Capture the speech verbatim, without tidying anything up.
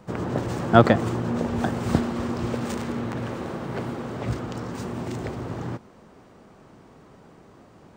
Okay. Bye.